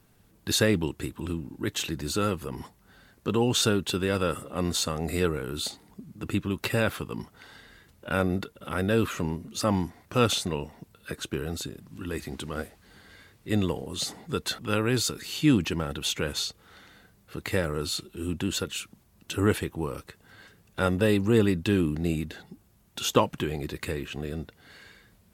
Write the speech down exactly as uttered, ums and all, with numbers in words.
disabled people who richly deserve them, but also to the other unsung heroes, the people who care for them. And I know from some personal experience relating to my in-laws that there is a huge amount of stress for carers who do such terrific work, and they really do need to stop doing it occasionally and